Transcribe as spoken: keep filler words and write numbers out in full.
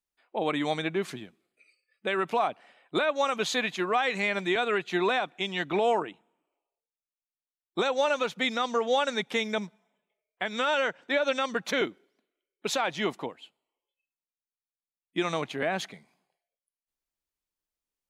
Well, what do you want me to do for you? They replied, let one of us sit at your right hand and the other at your left in your glory. Let one of us be number one in the kingdom and another, the other number two. Besides you, of course. You don't know what you're asking.